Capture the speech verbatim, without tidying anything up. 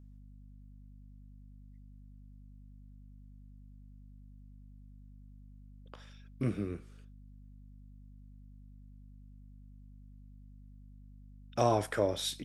Mhm. Oh, of course.